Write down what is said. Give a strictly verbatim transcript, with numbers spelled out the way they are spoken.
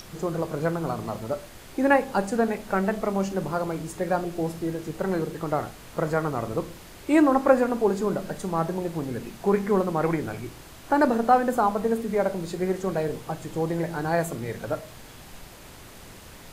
ുള്ള പ്രചരണങ്ങളാണ് നടന്നത്. ഇതിനായി അച്ചു തന്നെ കണ്ടന്റ് പ്രൊമോഷന്റെ ഭാഗമായി ഇൻസ്റ്റാഗ്രാമിൽ പോസ്റ്റ് ചെയ്ത ചിത്രങ്ങൾ ഉയർത്തിക്കൊണ്ടാണ് പ്രചരണം നടന്നതും. ഈ നുണപ്രചരണം പൊളിച്ചുകൊണ്ട് അച്ചു മാധ്യമങ്ങൾക്ക് മുന്നിലെത്തി കുറിക്കുള്ളെന്ന് മറുപടിയും നൽകി. തന്റെ ഭർത്താവിന്റെ സാമ്പത്തിക സ്ഥിതി അടക്കം വിശദീകരിച്ചുകൊണ്ടായിരുന്നു അച്ചു ചോദ്യങ്ങളെ അനായാസം നേരിട്ടത്.